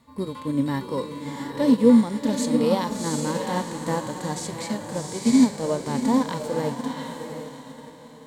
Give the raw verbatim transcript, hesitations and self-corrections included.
गुरु पूर्णिमाको र यो मन्त्रसँगै आफ्ना माता पिता तथा शिक्षक र विभिन्न तवरबाट आफूलाई